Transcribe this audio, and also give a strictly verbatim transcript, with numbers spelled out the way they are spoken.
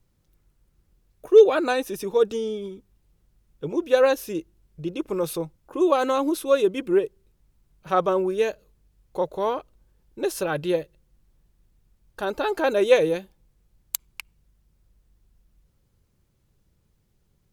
Kuruwa nan sisi hɔ din. Emu biara si didipono so. Kuruwa no ahosuo yɛ bibire, ahabanwuiɛ, kɔkɔɔ ne sradeɛ. Kantanka na ɛyɛeɛ.